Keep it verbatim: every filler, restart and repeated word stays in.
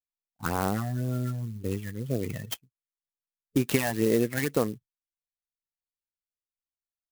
Ah, ve, yo no sabía eso. ¿Y qué hace? ¿El reggaetón?